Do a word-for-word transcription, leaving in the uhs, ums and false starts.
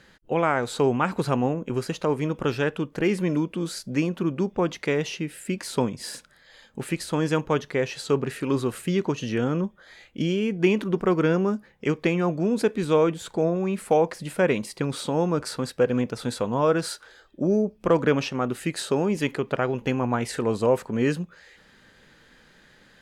Olá, eu sou o Marcos Ramon e você está ouvindo o projeto três minutos dentro do podcast Ficções. O Ficções é um podcast sobre filosofia e cotidiano e dentro do programa eu tenho alguns episódios com enfoques diferentes. Tem o Soma, que são experimentações sonoras, o programa chamado Ficções, em que eu trago um tema mais filosófico mesmo.